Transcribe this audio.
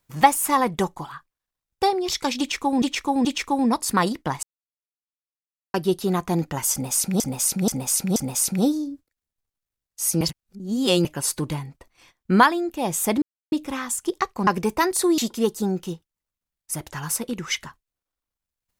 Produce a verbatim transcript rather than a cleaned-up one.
vesele dokola. Téměř každičkou, dičkou, dičkou noc mají ples. A děti na ten ples nesmí, nesmí, nesmí, nesmějí. Směří, řekl student. Malinké sedmi krásky a kona, kde tancují květinky? Zeptala se i Duška.